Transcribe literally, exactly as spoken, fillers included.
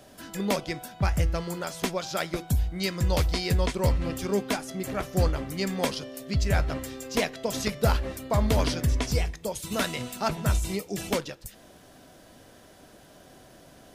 многим, поэтому нас уважают немногие. Но дрогнуть рука с микрофоном не может, ведь рядом те, кто всегда поможет, те, кто с нами, от нас не уходят.